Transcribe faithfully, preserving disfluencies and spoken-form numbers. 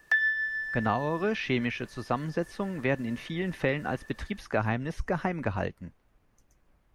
Genauere chemische Zusammensetzungen werden in vielen Fällen als Betriebsgeheimnis geheim gehalten.